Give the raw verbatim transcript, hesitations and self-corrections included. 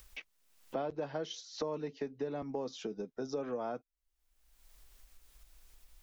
بعد هشت ساله که دلم باز شده، بذار راحت